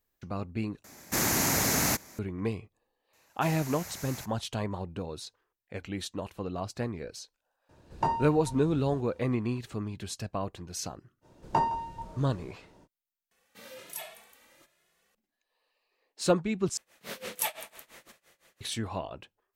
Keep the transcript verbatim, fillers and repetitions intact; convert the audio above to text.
about being during May. I have not spent much time outdoors, at least not for the last ten years. There was no longer any need for me to step out in the sun. Money. Some people say it makes you hard,